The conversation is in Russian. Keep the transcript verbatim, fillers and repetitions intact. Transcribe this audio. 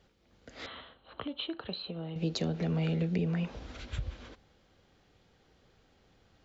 включи красивое видео для моей любимой